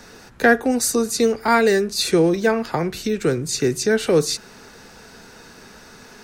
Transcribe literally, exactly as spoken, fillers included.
该公司经阿联酋央行批准且接受其